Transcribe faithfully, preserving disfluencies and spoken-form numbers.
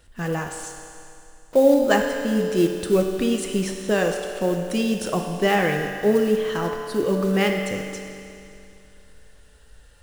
Alas, all that he did to appease his thirst for deeds of daring only helped to augment it.